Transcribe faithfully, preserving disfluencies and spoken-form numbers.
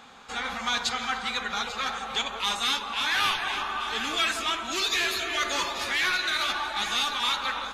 फरमाया अच्छा अम्मा ठीक है बैठा लूंगा। जब अजाब आया तो नूह अलैहिस्सलाम भूल गए सुरमा को, ख्याल करो अजाब आकर